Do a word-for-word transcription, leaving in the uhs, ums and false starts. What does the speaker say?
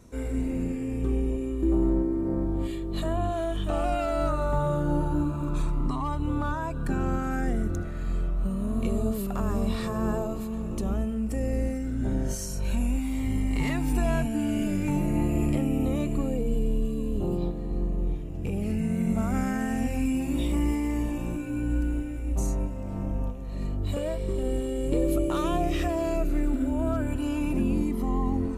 Lord my God, if I have done this, if there be iniquity in my hands, if I have rewarded evil